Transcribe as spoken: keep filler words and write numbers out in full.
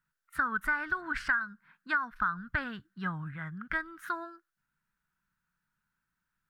走在路上要防备有人跟踪。